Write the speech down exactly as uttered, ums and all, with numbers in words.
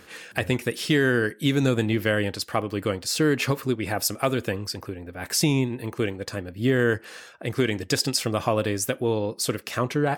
I think that here, even though the new variant is probably going to surge, hopefully we have some other things, including the vaccine, including the time of year, including the distance from the holidays, that will sort of counteract